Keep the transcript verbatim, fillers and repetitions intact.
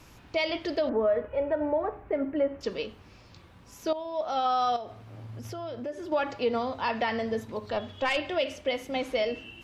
tell it to the world in the most simplest way. So uh, so this is what, you know, I've done in this book. I've tried to express myself